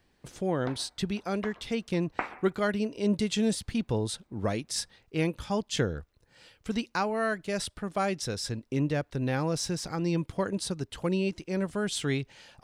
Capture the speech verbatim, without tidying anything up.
forums to be undertaken regarding Indigenous peoples' rights and culture. For the hour, our guest provides us an in-depth analysis on the importance of the twenty-eighth anniversary